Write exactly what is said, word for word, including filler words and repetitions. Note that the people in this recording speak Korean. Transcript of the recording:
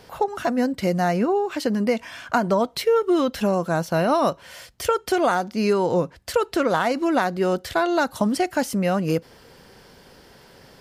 콩 하면 되나요? 하셨는데, 아, 너튜브 들어가서요. 트로트 라디오, 트로트 라이브 라디오 트랄라 검색하시면, 예,